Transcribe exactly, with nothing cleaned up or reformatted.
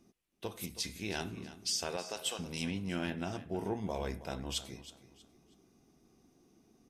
Toki txikian, zaratatxo niminoena burrunba baita noski.